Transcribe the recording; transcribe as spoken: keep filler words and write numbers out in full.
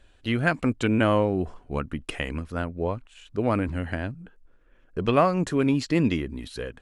Do you happen to know what became of that watch, the one in her hand? It belonged to an East Indian, you said.